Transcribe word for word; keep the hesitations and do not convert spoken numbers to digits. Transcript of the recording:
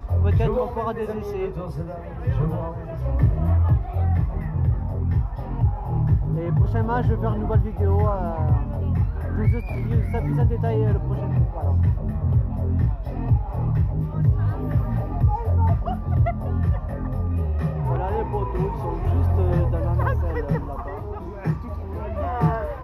Peut-être on fera des essais. Et prochainement, je vais faire une nouvelle vidéo. Euh, plus, plus, plus en détail le prochain. Voilà. Voilà les poteaux, ils sont juste dans la nacelle là-bas.